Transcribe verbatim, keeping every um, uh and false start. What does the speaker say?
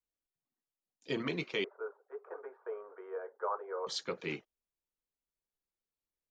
In many cases, it can be seen via gonioscopy.